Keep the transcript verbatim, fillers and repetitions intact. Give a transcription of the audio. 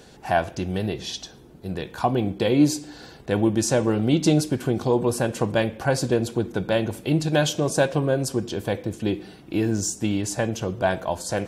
have diminished. In the coming days, there will be several meetings between global central bank presidents with the Bank of International Settlements, which effectively is the central bank of Central